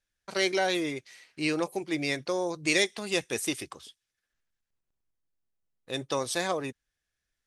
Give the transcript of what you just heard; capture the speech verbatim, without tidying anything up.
reglas y, y unos cumplimientos directos y específicos. Entonces, ahorita